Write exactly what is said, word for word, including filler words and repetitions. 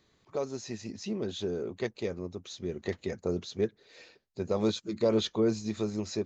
Por causa assim, sim, sim, mas uh, o que é que quer? Não estou a perceber. O que é que quer? Estás a perceber? Tentava explicar as coisas e faziam ser